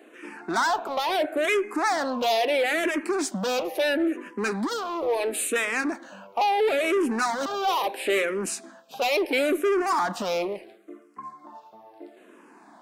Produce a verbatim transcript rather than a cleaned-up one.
Like my great-granddaddy Atticus Bedford McGee once said, always know your options. Thank you for watching.